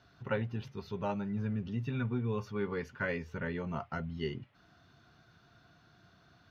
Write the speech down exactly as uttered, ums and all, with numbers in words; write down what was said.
Правительство Судана незамедлительно вывело свои войска из района Абьей.